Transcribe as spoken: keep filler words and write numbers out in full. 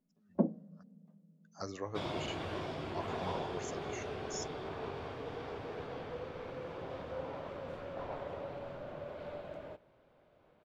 از راه کشی آخرین فرصت شماست.